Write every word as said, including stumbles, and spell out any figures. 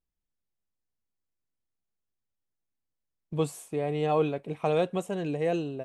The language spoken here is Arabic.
بص يعني هقول لك الحلويات مثلا اللي هي ال-